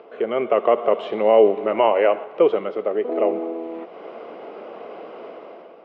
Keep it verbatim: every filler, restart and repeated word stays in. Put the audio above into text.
ja nõnda katab sinu aume maa ja tõuseme seda kõike laulma.